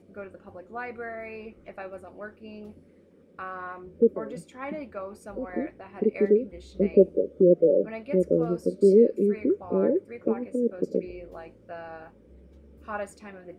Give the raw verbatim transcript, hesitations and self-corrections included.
go to the public library if I wasn't working, um, or just try to go somewhere that had air conditioning. When it gets close to three o'clock, three o'clock is supposed to be like the hottest time of the